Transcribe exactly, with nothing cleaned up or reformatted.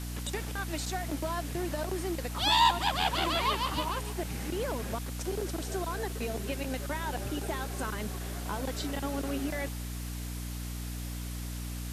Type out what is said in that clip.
stripped off his shirt and glove, threw those into the crowd, and ran across the field while the teams were still on the field, giving the crowd a peace out sign. I'll let you know when we hear it.